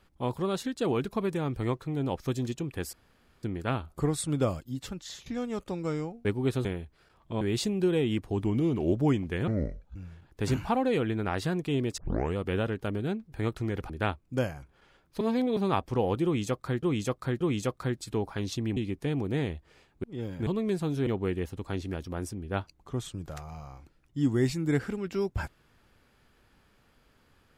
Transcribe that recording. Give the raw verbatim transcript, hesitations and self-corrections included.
어, 그러나 실제 월드컵에 대한 병역 흉내는 없어진 지 좀 됐습니다. 그렇습니다. 이천칠 년이었던가요? 외국에서 네, 어, 외신들의 이 보도는 오보인데요. 음. 대신 팔월에 열리는 아시안게임에 메달을 따면은 병역 특례를 받습니다. 네. 손흥민 선수는 앞으로 어디로 이적할로 이적할로 이적할지도 관심이기 때문에 예. 손흥민 선수의 여부에 대해서도 관심이 아주 많습니다. 그렇습니다. 이 외신들의 흐름을 쭉 봤.